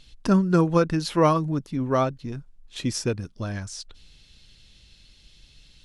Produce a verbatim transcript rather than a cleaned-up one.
"Don't know what is wrong with you, Radya," she said at last.